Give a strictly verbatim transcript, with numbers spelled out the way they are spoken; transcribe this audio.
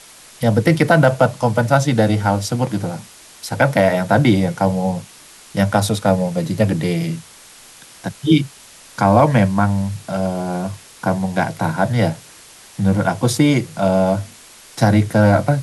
Yang penting kita dapat kompensasi dari hal tersebut gitu lah. Misalkan kayak yang tadi yang kamu, yang kasus kamu gajinya gede. Tapi kalau memang eh, kamu nggak tahan ya, menurut aku sih eh, cari ke apa?